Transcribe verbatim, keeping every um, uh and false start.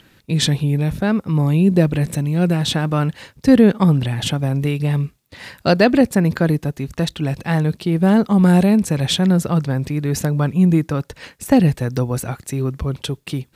És a Hír ef em mai debreceni adásában Törő András a vendégem. A Debreceni Karitatív Testület elnökével a már rendszeresen az adventi időszakban indított Szeretett Doboz akciót bontsuk ki.